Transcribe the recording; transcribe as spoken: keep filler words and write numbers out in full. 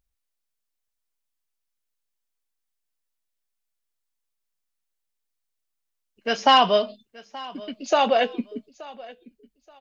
صعبة. صعبة. صعبة أوي.